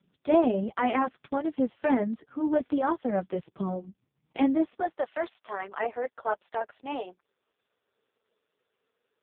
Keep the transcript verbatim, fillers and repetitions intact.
day I asked one of his friends who was the author of this poem, and this was the first time I heard Klopstock's name.